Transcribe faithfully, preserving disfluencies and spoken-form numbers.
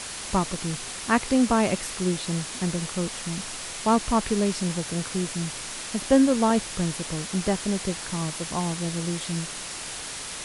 property, acting by exclusion and encroachment, while population was increasing, has been the life principle and definitive cause of all revolutions.